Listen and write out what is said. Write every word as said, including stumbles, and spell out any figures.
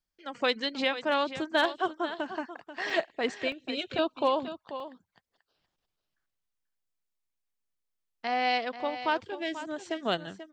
Não foi de um dia para outro, não. Faz tempinho que eu corro. É, eu corro quatro vezes na semana.